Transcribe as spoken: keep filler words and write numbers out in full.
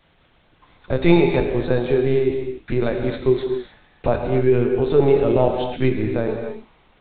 I think it can potentially be like East Coast, but it will also need a lot of street design.